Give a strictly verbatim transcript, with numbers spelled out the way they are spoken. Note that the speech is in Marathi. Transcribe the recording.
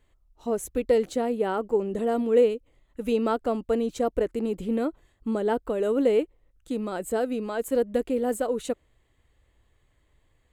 हॉस्पिटलच्या या गोंधळामुळे विमा कंपनीच्या प्रतिनिधीनं मला कळवलंय की माझा विमाच रद्द केला जाऊ शकतो.